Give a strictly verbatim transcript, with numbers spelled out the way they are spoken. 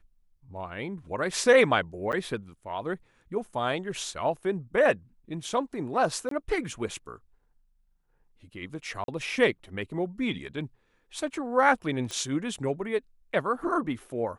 "Mind what I say, my boy," said the father. "You'll find yourself in bed in something less than a pig's whisper." He gave the child a shake to make him obedient, and such a rattling ensued as nobody had ever heard before.